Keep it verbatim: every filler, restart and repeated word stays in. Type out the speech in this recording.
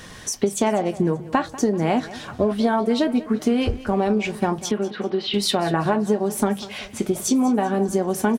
spécial avec nos partenaires. On vient déjà d'écouter, quand même, je fais un petit retour dessus sur la RAM zéro cinq. C'était Simon de la RAM zéro cinq